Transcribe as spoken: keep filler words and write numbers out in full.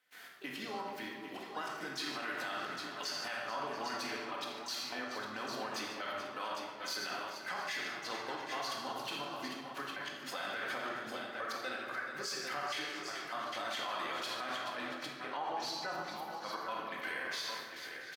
If you own a vehicle with less than two hundred thousand miles and have an auto warranty of up to five or no warranty coverage at all, so now CarShield has a low-cost month-to-month vehicle protection plan that covers when there's a limit. Visit CarShield dot com slash audio to find almost nothing cover auto repairs.